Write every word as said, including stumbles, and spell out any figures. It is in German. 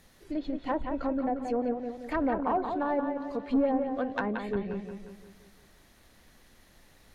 Üblichen Tastenkombinationen kann man ausschneiden, kopieren und einfügen.